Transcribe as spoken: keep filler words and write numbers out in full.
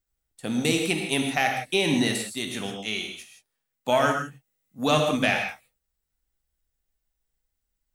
to make an impact in this digital age. Bard, welcome back.